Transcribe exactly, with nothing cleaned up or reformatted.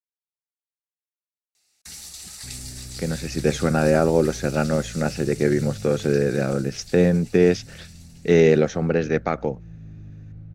Que no sé si te suena de algo. Los Serrano es una serie que vimos todos de, de adolescentes. Eh, Los Hombres de Paco.